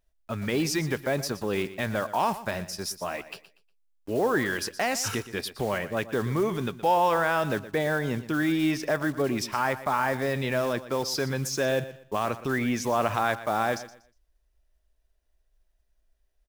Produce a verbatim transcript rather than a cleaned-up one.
amazing defensively, and their offense is like Warriors-esque at this point. Like, they're moving the ball around, they're burying threes, everybody's high-fiving, you know, like Bill Simmons said, a lot of threes, a lot of high fives.